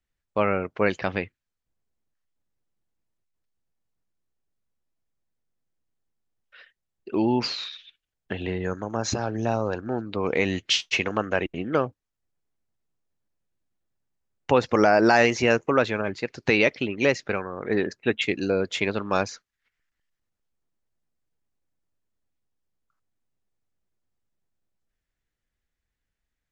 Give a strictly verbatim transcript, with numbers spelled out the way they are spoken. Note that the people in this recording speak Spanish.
por, por el café. Uf, el idioma más hablado del mundo, el ch- chino mandarín, ¿no? Pues por la, la densidad poblacional, ¿cierto? Te diría que el inglés, pero no, es que los, chi- los chinos son más.